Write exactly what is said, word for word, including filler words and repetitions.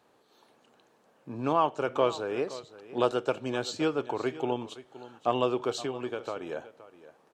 No altra cosa és la determinació de currículums en l'educació obligatòria.